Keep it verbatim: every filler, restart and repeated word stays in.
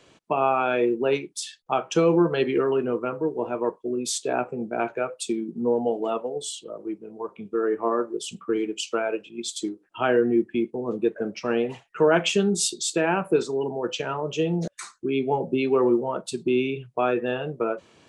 by late October, maybe early November, we'll have our police staffing back up to normal levels. Uh, we've been working very hard with some creative strategies to hire new people and get them trained. Corrections staff is a little more challenging. We won't be where we want to be by then, but